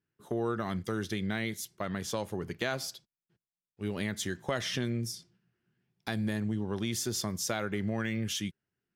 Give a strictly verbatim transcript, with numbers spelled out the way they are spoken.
record on Thursday nights by myself or with a guest. We will answer your questions. And then we will release this on Saturday morning. So you